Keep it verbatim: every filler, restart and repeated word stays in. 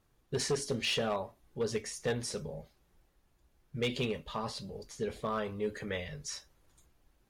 The system shell was extensible, making it possible to define new commands.